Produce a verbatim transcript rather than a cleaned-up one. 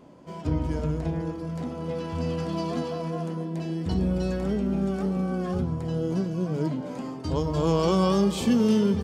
Gel, gel, aşık